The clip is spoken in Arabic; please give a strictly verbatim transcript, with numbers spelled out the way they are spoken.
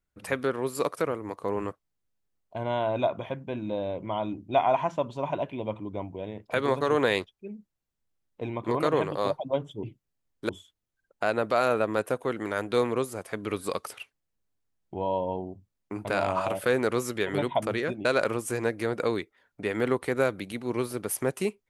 بتحب الرز اكتر ولا المكرونه؟ انا لا بحب ال... مع ال... لا على حسب بصراحه الاكل اللي باكله جنبه، يعني بتحب افضل باكل مكرونه ايه؟ chicken. المكرونه بحب مكرونه اه. بصراحه الوايت لا، صوص. انا بقى لما تاكل من عندهم رز هتحب الرز اكتر. واو. انت انا حرفيا الرز شكلك بيعملوه بطريقه، لا حمستني. لا الرز هناك جامد قوي. بيعملوا كده، بيجيبوا رز بسمتي